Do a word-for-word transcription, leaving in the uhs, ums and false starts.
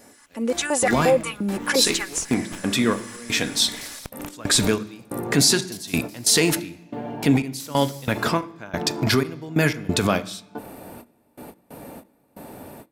And the Jews are holding the Christians. And to your operations, flexibility, consistency, and safety can be installed in a compact, drainable measurement device.